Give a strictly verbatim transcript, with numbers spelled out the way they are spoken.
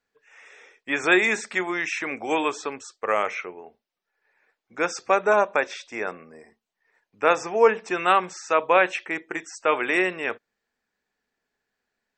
и заискивающим голосом спрашивал: «Господа почтенные, дозвольте нам с собачкой представление».